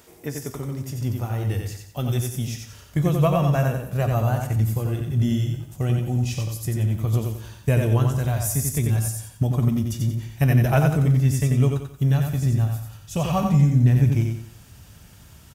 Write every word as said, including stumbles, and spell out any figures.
is the community divided on this issue? Because Baba Mbara Rababate, the foreign, the foreign-owned shops, because of they are the ones that are assisting us, more community, and then the other community is saying, look, enough is enough. So how do you navigate